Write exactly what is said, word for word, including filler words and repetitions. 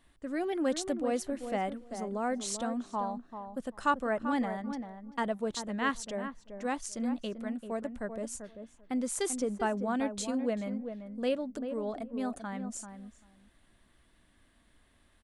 The room in which the boys were fed was a large stone hall with a copper at one end, out of which the master, dressed in an apron for the purpose, and assisted by one or two women, ladled the gruel at mealtimes.